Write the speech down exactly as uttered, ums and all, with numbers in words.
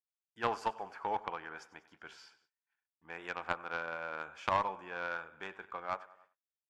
heel zot aan het goochelen geweest met keepers. Met een of andere Charles die uh, beter kon uit.